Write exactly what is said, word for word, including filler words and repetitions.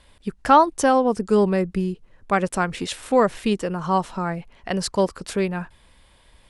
You can't tell what the girl may be by the time she's four feet and a half high and is called Katrina.